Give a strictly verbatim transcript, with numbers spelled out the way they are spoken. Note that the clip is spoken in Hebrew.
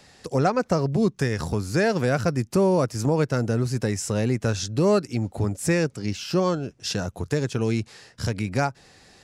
עולם התרבות חוזר, ויחד איתו התזמורת האנדלוסית הישראלית אשדוד, עם קונצרט ראשון שהכותרת שלו היא חגיגה